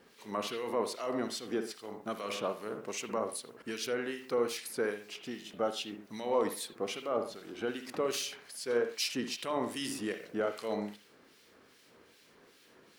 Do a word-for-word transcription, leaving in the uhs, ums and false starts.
maszerował z armią sowiecką na Warszawę, proszę bardzo. Jeżeli ktoś chce czcić braci Mołojców, proszę bardzo. Jeżeli ktoś chce czcić tą wizję, jaką